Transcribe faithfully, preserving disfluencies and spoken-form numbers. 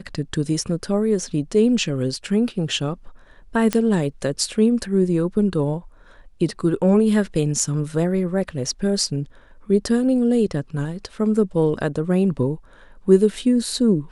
attracted to this notoriously dangerous drinking shop by the light that streamed through the open door, it could only have been some very reckless person returning late at night from the ball at the Rainbow with a few sous